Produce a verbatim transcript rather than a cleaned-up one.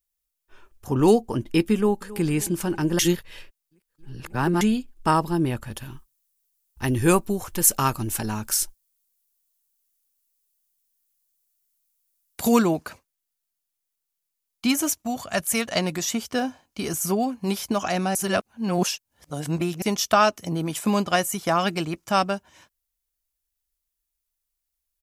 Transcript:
Prolog und Epilog gelesen von Angela Regie Barbara Meerkötter. Ein Hörbuch des Argon Verlags. Prolog. Dieses Buch erzählt eine Geschichte, die es so nicht noch einmal den Staat, in dem ich fünfunddreißig Jahre gelebt habe,